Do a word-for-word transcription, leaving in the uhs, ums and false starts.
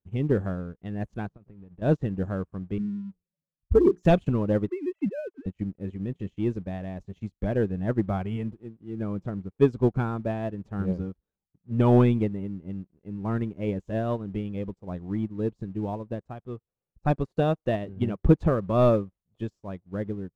hinder her, and that's not something that does hinder her from being pretty exceptional at everything that she does. As you, as you mentioned, she is a badass, and she's better than everybody, in, in you know, in terms of physical combat, in terms yeah. of knowing and, and, and, and learning A S L and being able to like read lips and do all of that type of type of stuff that mm-hmm. you know puts her above just like regular